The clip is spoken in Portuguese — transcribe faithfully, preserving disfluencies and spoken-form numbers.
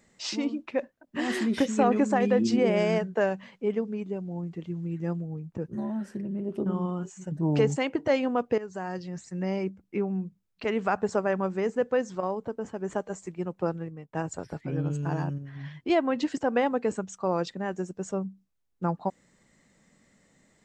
Xinga. Nossa, ele O xinga, pessoal ele que sai da humilha. dieta, ele humilha muito, ele humilha muito. Nossa, ele humilha todo Nossa, porque mundo. sempre tem uma pesagem assim, né? E, e um, que ele vai, a pessoa vai uma vez, depois volta pra saber se ela tá seguindo o plano alimentar, se ela tá fazendo as paradas. Sim. E é muito difícil também, é uma questão psicológica, né? Às vezes a pessoa não